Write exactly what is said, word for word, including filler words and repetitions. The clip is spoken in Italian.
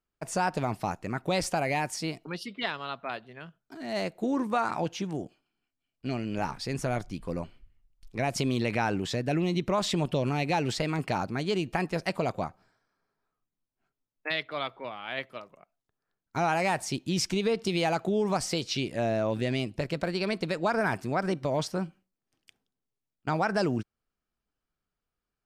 cazzate van fatte, ma questa, ragazzi... Come si chiama la pagina? Eh, Curva O C V, non là, senza l'articolo. Grazie mille Gallus, eh. Da lunedì prossimo torno, eh Gallus, sei mancato, ma ieri tanti... Eccola qua. Eccola qua, eccola qua. Allora ragazzi, iscrivetevi alla Curva se ci, eh, ovviamente, perché praticamente, guarda un attimo, guarda i post. No, guarda l'ultimo.